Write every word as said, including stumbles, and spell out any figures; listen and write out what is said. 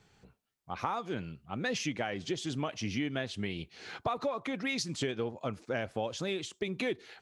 I haven't. I miss you guys just as much as you miss me. But I've got a good reason to it, though, unfortunately. It's been good.